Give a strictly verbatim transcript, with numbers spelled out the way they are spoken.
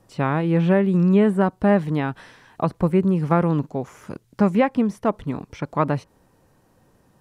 jeżeli nie zapewnia odpowiednich warunków, to w jakim stopniu przekłada się